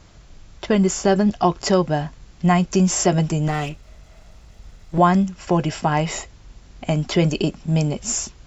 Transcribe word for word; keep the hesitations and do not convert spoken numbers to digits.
twenty-seventh October nineteen seventy-nine, one forty-five and twenty-eight minutes.